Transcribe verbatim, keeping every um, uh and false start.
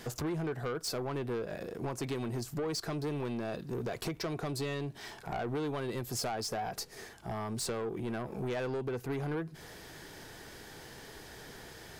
three hundred hertz. I wanted to, uh, once again, when his voice comes in, when that, that kick drum comes in, I really wanted to emphasize that. Um, so, you know, we add a little bit of three hundred.